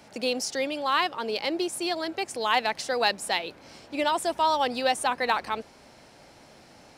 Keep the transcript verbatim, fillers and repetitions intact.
The game's streaming live on the N B C Olympics Live Extra website. You can also follow on U S soccer dot com.